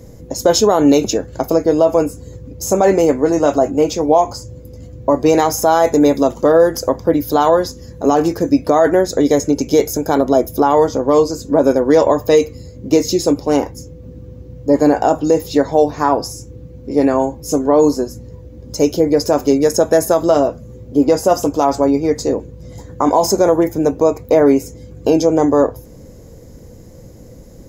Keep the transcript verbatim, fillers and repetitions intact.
especially around nature. I feel like your loved ones, somebody may have really loved like nature walks or being outside. They may have loved birds or pretty flowers. A lot of you could be gardeners, or you guys need to get some kind of like flowers or roses, whether they're real or fake. Get you some plants. They're going to uplift your whole house. You know, some roses. Take care of yourself. Give yourself that self-love. Give yourself some flowers while you're here too. I'm also going to read from the book Aries, angel number